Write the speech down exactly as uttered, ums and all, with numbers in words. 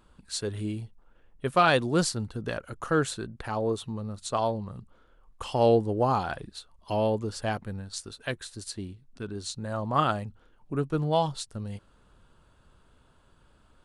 said he, if I had listened to that accursed talisman of Solomon, call the wise, all this happiness, this ecstasy that is now mine, would have been lost to me.